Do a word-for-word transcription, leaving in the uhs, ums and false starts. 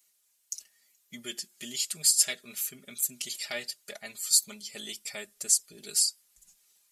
Über Belichtungszeit und Filmempfindlichkeit beeinflusst man die Helligkeit des Bildes.